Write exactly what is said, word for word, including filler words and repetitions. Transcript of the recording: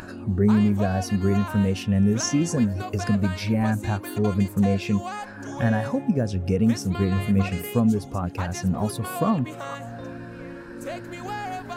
bringing you guys some great information. And this season is going to be jam-packed full of information. And I hope you guys are getting some great information from this podcast and also from